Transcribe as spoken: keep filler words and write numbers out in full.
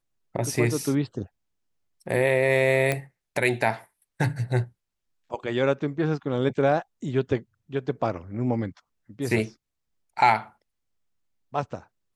¿Tú Así cuánto es. tuviste? Eh, treinta. Ok, y ahora tú empiezas con la letra A y yo te, yo te paro en un momento. Sí. Empiezas. A. Basta.